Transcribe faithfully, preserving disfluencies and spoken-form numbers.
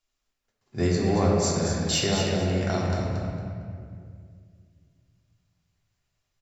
These words cheered me up.